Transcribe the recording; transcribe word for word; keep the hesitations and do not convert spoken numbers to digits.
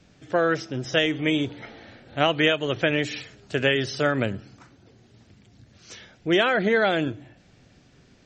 First and save me, and I'll be able to finish today's sermon. We are here on